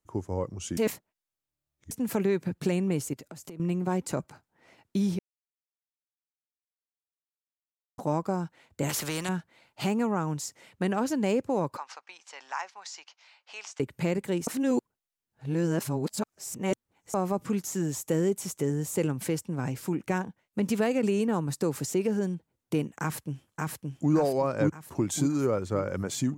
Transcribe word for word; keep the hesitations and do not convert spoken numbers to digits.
Kunne for høj musik. Den forløb planmæssigt, og stemningen var i top. I rockere, deres venner, hangarounds, men også naboer kom forbi til live musik, helt stik pattegris, nu lød af foto, snat, og var politiet stadig til stede, selvom festen var i fuld gang, men de var ikke alene om at stå for sikkerheden den aften, aften. Udover at politiet jo altså er massivt